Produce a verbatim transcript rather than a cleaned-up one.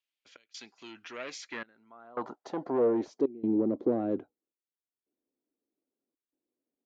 Effects include dry skin and mild, temporary stinging when applied.